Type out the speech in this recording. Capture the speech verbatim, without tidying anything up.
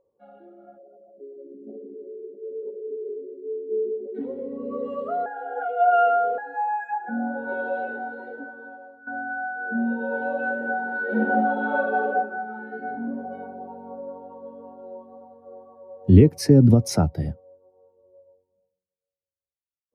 Лекция двадцатая.